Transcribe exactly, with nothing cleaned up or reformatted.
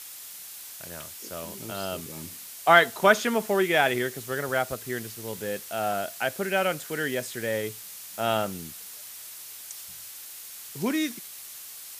I know. So, um, all right. Question before we get out of here, because we're gonna wrap up here in just a little bit. Uh, I put it out on Twitter yesterday. Um, who do you